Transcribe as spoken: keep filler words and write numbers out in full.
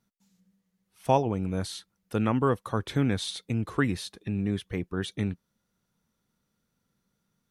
Following this, the number of cartoonists increased in newspapers in